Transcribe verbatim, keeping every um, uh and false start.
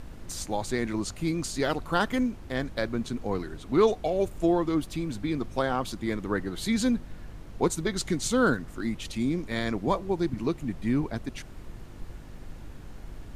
It's Los Angeles Kings, Seattle Kraken, and Edmonton Oilers. Will all four of those teams be in the playoffs at the end of the regular season? What's the biggest concern for each team, and what will they be looking to do at the